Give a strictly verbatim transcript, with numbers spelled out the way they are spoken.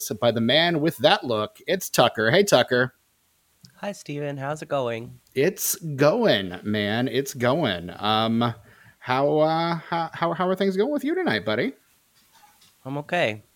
by the man with that look. It's Tucker. Hey, Tucker. Hi, Steven. How's it going? It's going, man. It's going. Um, how, uh, how, how, how are things going with you tonight, buddy? I'm okay.